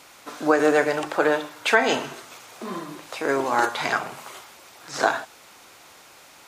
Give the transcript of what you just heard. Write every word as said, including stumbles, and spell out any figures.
whether they're going to put a train through our town.